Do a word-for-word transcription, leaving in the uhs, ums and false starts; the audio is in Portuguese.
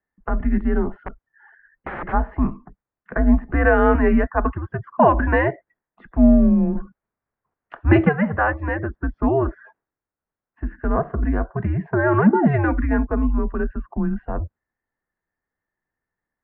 a briga de herança. E fica assim, a gente esperando, e aí acaba que você descobre, né? Tipo, meio que a verdade, né, das pessoas. Você fica, nossa, brigar por isso, né? Eu não imagino eu brigando com a minha irmã por essas coisas, sabe?